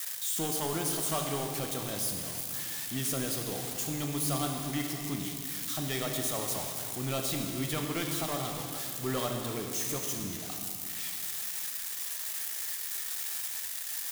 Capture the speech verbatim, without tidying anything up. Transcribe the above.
수호사원을 사수하기로 결정하였으며 일선에서도 총력무쌍한 우리 국군이 한결같이 싸워서 오늘 아침 의정부를 탈환하고 물러가는 적을 추격 중입니다.